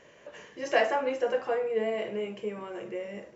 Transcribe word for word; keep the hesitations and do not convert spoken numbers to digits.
just like somebody started calling me that and then it came out like that